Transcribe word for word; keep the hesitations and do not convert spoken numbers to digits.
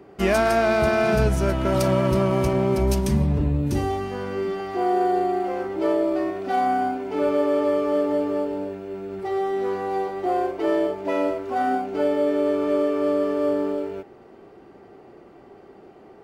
years ago.